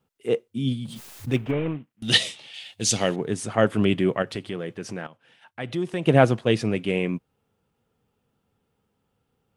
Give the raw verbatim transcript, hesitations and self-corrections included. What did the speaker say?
it, the game, it's hard. It's hard for me to articulate this now. I do think it has a place in the game.